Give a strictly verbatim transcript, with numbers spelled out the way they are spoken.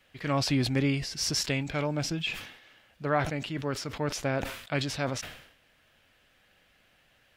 You can also use MIDI sustain pedal message. The Rockman keyboard supports that. I just have a